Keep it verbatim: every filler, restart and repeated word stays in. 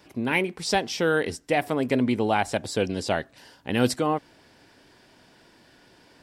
ninety percent sure is definitely going to be the last episode in this arc. I know it's going